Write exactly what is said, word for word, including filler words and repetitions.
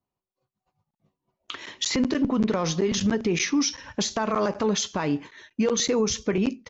Senten que un tros d'ells mateixos està arrelat a l'espai, i el seu esperit